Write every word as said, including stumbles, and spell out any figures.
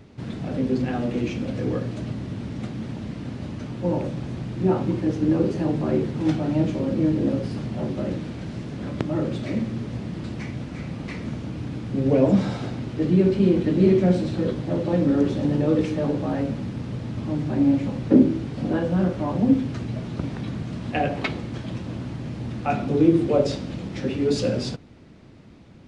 I think there's an allegation that they were. Well, yeah, because the notes held by Home Financial and here the notes held by MERS, right? Well, the D O T, the deed of trust is held by MERS and the note is held by Home Financial. So that's not a problem? At, I believe what Trujillo says